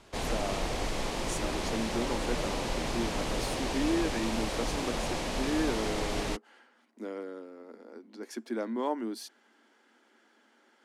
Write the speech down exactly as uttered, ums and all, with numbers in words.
Ça ça ça lui donne en fait un côté un un sourire et une façon d'accepter, heu heu, d'accepter la mort, mais aussi